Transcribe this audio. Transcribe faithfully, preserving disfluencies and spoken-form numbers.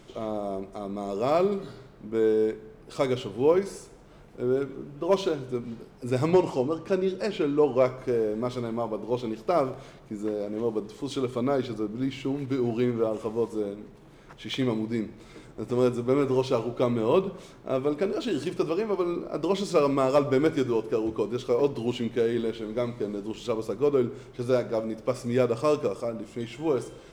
המהר"ל בחג השבועס, דרושה, זה, זה המון חומר, כנראה שלא רק מה שנאמר בדרושה נכתב, כי זה, אני אומר בדפוס שלפניי, שזה בלי שום ביאורים והרחבות, זה שישים עמודים. זאת אומרת, זה באמת דרושה ארוכה מאוד, אבל כנראה שהרחיב את הדברים, אבל הדרושה של המהר"ל באמת ידועות כארוכות. יש לך עוד דרושים כאלה, שהם גם כן דרוש שבס הגודל, שזה אגב נתפס מיד אחר כך, לפני שבועס,